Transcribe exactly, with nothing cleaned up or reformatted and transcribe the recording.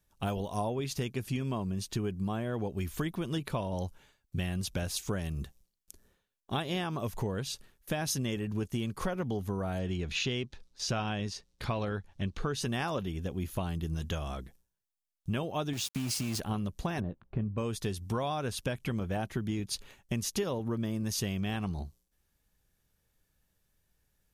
I will always take a few moments to admire what we frequently call man's best friend. I am, of course, fascinated with the incredible variety of shape, size, color, and personality that we find in the dog. No other species on the planet can boast as broad a spectrum of attributes and still remain the same animal.